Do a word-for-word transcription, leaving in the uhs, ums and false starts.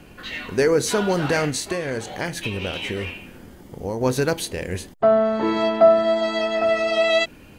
There was someone downstairs asking about you. Or was it upstairs?